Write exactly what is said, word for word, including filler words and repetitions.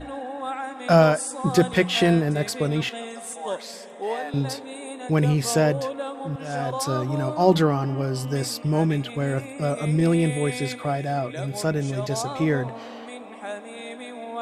uh, depiction and explanation of the Force. And when he said that, uh, you know, Alderaan was this moment where a, a million voices cried out and suddenly disappeared,